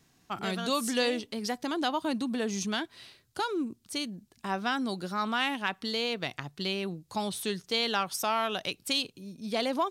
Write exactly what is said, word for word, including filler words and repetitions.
un double... Exactement, d'avoir un double jugement. Comme, tu sais, avant, nos grands-mères appelaient, ben, appelaient ou consultaient leur sœur. Tu sais, ils allaient voir